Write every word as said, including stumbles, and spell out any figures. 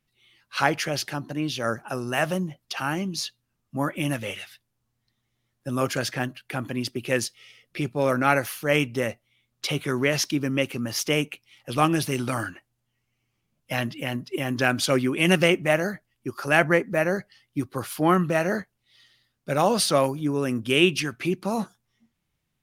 High trust companies are eleven times more innovative than low trust com- companies because people are not afraid to take a risk, even make a mistake, as long as they learn. And and and um, so you innovate better, you collaborate better, you perform better, but also you will engage your people